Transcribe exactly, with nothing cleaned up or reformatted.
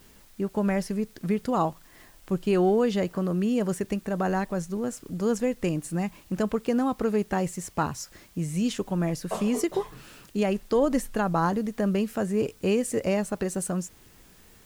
e o comércio vi- virtual. Porque hoje a economia, você tem que trabalhar com as duas, duas vertentes, né? Então, por que não aproveitar esse espaço? Existe o comércio físico e aí todo esse trabalho de também fazer esse, essa prestação de